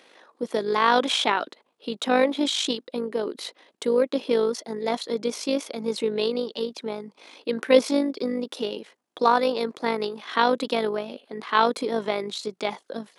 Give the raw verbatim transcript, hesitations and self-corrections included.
With a loud shout, he turned his sheep and goats toward the hills and left Odysseus and his remaining eight men imprisoned in the cave, plotting and planning how to get away and how to avenge the death of